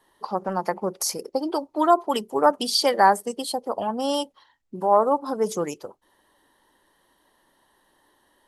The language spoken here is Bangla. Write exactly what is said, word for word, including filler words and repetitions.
ঘটনাটা ঘটছে, এটা কিন্তু পুরোপুরি পুরো বিশ্বের রাজনীতির সাথে অনেক বড়ভাবে জড়িত।